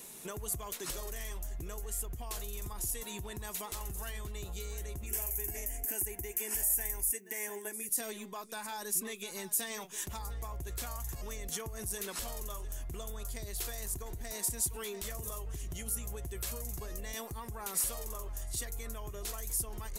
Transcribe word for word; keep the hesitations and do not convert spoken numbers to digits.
Know it's about to go down. Know it's a party in my city whenever I'm round. And yeah, they be loving it, cause they digging the sound. Sit down, let me tell you about the hottest nigga in town. Hop out the car, wearing Jordans in the polo. Blowing cash fast, go past and scream YOLO. Usually with the crew, but now I'm riding solo. Checking all the likes on my